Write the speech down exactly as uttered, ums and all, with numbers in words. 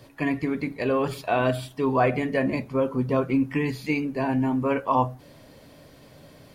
Connectivity allows us to widen the network without increasing the number of